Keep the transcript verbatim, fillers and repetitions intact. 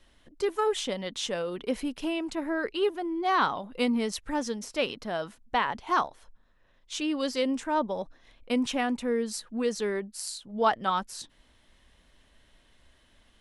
devotion it showed if he came to her even now in his present state of bad health. She was in trouble. Enchanters, wizards, whatnots.